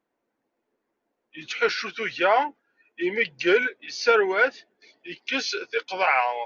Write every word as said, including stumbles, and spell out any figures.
Yettḥuccu tuga, imeggel, yesserwat, yekkes tiqeḍɛa.